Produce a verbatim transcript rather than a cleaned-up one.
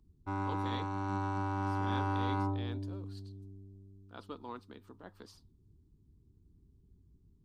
Okay. Spam, eggs, and toast. That's what Lawrence made for breakfast.